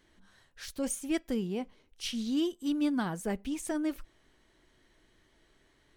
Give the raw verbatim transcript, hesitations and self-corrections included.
что святые, чьи имена записаны в